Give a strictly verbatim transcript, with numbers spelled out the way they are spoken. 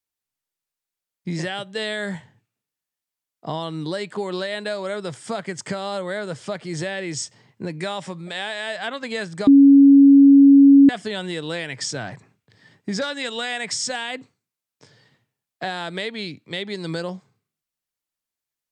He's out there on Lake Orlando, whatever the fuck it's called, wherever the fuck he's at. He's in the Gulf of. I, I don't think he has Gulf. Definitely on the Atlantic side. He's on the Atlantic side. Uh, maybe maybe in the middle.